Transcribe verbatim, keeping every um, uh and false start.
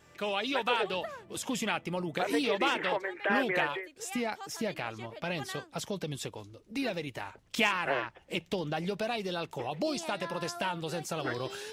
Io vado, scusi un attimo Luca, io vado, Luca, stia, stia calmo, Parenzo, ascoltami un secondo, di la verità, chiara e tonda agli operai dell'Alcoa, voi state protestando senza lavoro,